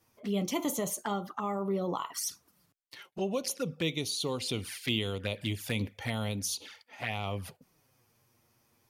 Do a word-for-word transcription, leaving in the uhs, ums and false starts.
the antithesis of our real lives. Well, what's the biggest source of fear that you think parents have